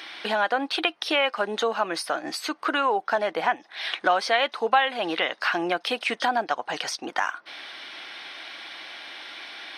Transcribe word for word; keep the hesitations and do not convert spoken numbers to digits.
향하던 튀르키예 건조 화물선 스크루 오칸에 대한 러시아의 도발 행위를 강력히 규탄한다고 밝혔습니다.